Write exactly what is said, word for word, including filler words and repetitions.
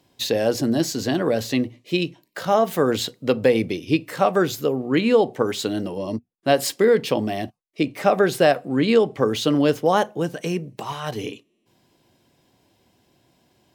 says, and this is interesting, he covers the baby. He covers the real person in the womb, that spiritual man. He covers that real person with what? With a body.